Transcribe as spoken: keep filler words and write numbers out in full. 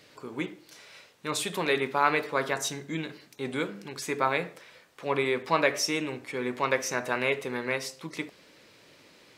Donc euh, oui. Et ensuite on a les paramètres pour la carte SIM un et deux, donc séparés. Pour les points d'accès, donc euh, les points d'accès internet, M M S, toutes les